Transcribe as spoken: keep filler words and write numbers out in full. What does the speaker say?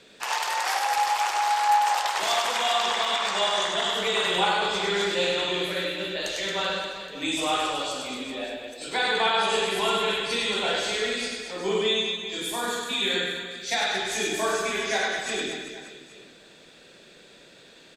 First Peter chapter two.